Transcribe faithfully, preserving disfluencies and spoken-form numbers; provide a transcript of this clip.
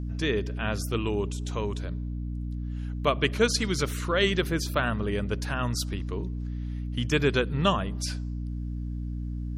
did as the Lord told him. But because he was afraid of his family and the townspeople, he did it at night